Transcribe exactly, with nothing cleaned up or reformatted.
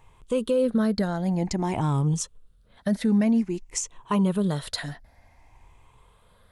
They gave my darling into my arms, and through many weeks I never left her.